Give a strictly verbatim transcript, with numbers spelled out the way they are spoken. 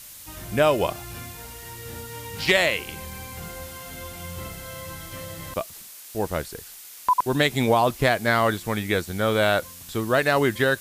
Noah. Jay. Four, five, six. We're making Wildcat now. I just wanted you guys to know that. So right now we have Jericho